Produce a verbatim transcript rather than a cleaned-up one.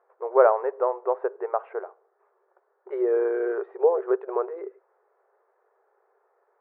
Donc voilà, on est dans, dans cette démarche-là. Et euh, Simon, je voulais te demander,